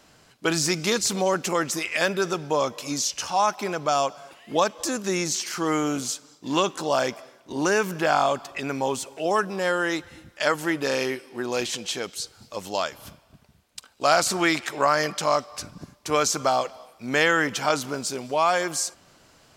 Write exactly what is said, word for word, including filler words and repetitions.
But as he gets more towards the end of the book, he's talking about what do these truths look like lived out in the most ordinary, everyday relationships of life. Last week, Ryan talked to us about marriage, husbands and wives.